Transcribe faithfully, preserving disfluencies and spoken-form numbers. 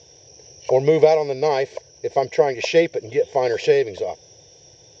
or move out on the knife if I'm trying to shape it and get finer shavings off.